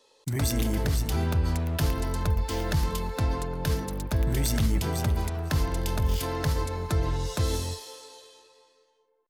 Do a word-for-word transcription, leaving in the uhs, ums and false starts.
Musée libre. Musée libre.